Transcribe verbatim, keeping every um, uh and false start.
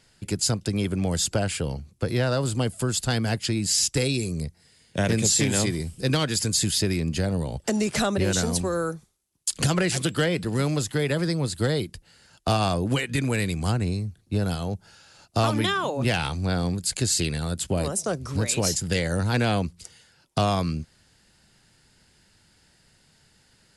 make it something even more special. But yeah, that was my first time actually staying At in Sioux City. And not just in Sioux City in general. And the accommodations you know. were... Accommodations were great. The room was great. Everything was great. Uh, didn't win any money, you know. Um, oh, no. We, yeah, well, it's a casino. That's why, well, that's not great. That's why it's there. I know. Um,